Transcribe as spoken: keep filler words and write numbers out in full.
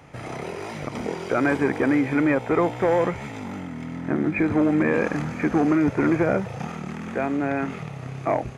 Den är cirka nio kilometer och tar en tjugotvå, med, tjugotvå minuter ungefär. Den, ja,